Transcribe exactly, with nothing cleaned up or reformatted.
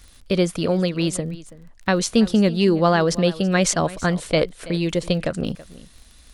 It is the only reason. I was thinking of you while I was making myself unfit for you to think of me.